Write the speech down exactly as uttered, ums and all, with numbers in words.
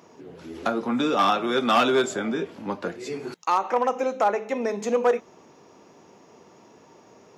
അതുകൊണ്ട് ആറുപേർ നാലുപേർ ചേർന്ന് മൊത്തം ആക്രമണത്തിൽ തലയ്ക്കും നെഞ്ചിനും പരി